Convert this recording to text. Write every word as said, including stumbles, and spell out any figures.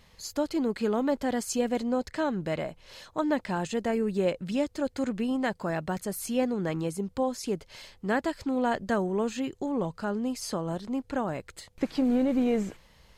Stotinu kilometara sjeverno od Kambere. Ona kaže da ju je vjetroturbina koja baca sjenu na njezin posjed nadahnula da uloži u lokalni solarni projekt. The community is